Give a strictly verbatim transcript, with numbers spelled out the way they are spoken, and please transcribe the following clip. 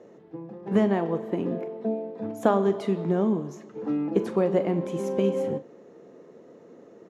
Then I will think, solitude knows it's where the empty space is.